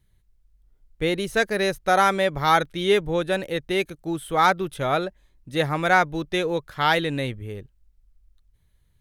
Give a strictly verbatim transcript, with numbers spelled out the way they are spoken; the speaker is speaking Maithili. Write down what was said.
पेरिसक रेस्तरांमे भारतीय भोजन एतेक कुस्वादु छल जे हमरा बुते ओ खाएल नहि भेल।